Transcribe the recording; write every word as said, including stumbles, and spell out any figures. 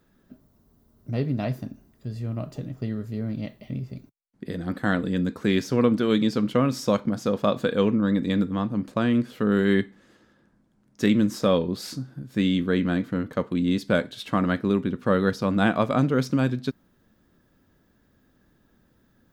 Maybe Nathan, because you're not technically reviewing anything. Yeah, and I'm currently in the clear. So what I'm doing is I'm trying to psych myself up for Elden Ring at the end of the month. I'm playing through Demon's Souls, the remake from a couple of years back, just trying to make a little bit of progress on that. I've underestimated just